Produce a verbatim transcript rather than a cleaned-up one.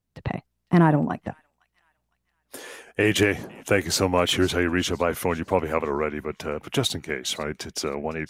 to pay. And I don't like that. A J, thank you so much. Here's how you reach out by phone. You probably have it already, but uh, but just in case, right? It's uh, one eight